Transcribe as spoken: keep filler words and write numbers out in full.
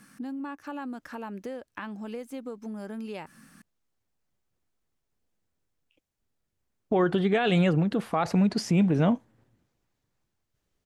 नों मा खालामो खालामदो आं हले जेबो बुंनो रोंलिया. Porto de galinhas, muito fácil, muito simples, não?